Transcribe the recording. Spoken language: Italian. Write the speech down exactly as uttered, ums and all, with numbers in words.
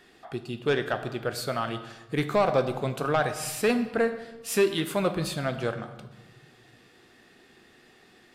i tuoi recapiti personali, ricorda di controllare sempre se il fondo pensione è aggiornato.